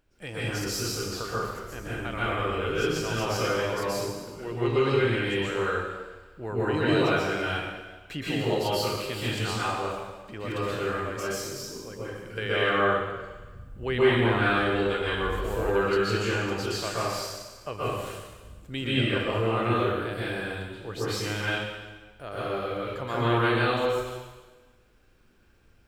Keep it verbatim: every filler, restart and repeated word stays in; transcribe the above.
And, and the system is perfect. And, and I don't know that it is. And also, we're, also, we're living in an age where we're, we're realizing that people, people also can just not be left to their own devices. Like, like they, they are way, way more malleable than they were before. There's a general distrust of, of media, of one another. And we're seeing that uh, come out right now with